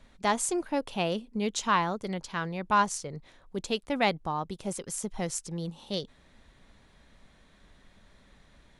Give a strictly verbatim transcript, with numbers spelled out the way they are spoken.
Thus, in croquet, no child in a town near Boston would take the red ball because it was supposed to mean hate.